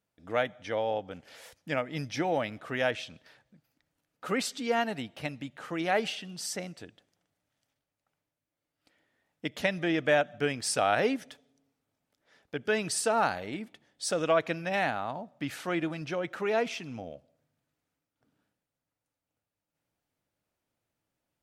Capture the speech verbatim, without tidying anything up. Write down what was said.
a great job and, you know, enjoying creation. Christianity can be creation-centered. It can be about being saved, but being saved so that I can now be free to enjoy creation more.